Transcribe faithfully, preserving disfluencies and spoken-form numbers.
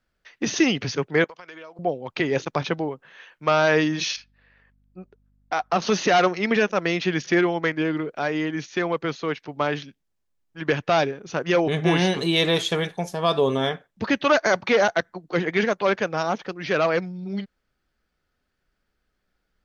E sim, vai ser o primeiro Papa Negro é algo bom, ok, essa parte é boa. Mas a- associaram imediatamente ele ser um homem negro a ele ser uma pessoa, tipo, mais libertária, sabe? E é o Uhum, oposto. e ele é extremamente conservador, né? Porque toda, é, porque a, a- a Igreja Católica na África, no geral, é muito